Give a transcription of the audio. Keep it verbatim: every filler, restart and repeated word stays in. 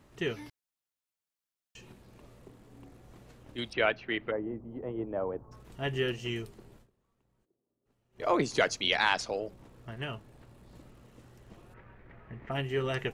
Too. You judge Reaper, you, you, and you know it. I judge you. You always judge me, you asshole. I know. And find your lack of